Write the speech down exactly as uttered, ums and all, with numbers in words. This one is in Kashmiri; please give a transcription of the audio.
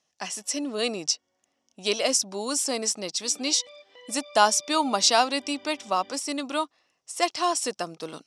اسہ ژھیٚنۍ وٲنج ییٚلہ اسہ بوٗز سٲنس نیٚچوس نش ز تس پیوٚو مشاورتی پیٹھٕ واپس ینہٕ برٛونٛہہ سٮ۪ٹھاہ ستم تلن۔